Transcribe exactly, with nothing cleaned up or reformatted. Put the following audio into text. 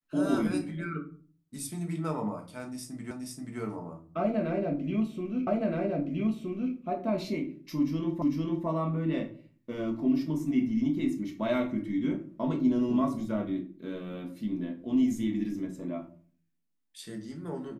O Ha evet oyundu. biliyorum. İsmini bilmem ama kendisini biliyorum, kendisini biliyorum ama. Aynen aynen biliyorsundur. Aynen aynen biliyorsundur. Hatta şey çocuğunun çocuğunun falan böyle e, konuşmasın diye dilini kesmiş. Bayağı kötüydü. Ama Hı inanılmaz hı. güzel bir e, filmdi. Onu izleyebiliriz mesela. Şey diyeyim mi onu